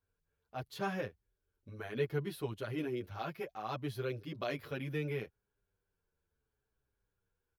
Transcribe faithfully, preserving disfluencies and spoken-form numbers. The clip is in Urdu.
اچھا ہے! میں نے کبھی سوچا ہی نہیں تھا کہ آپ اس رنگ کی بائیک خریدیں گے۔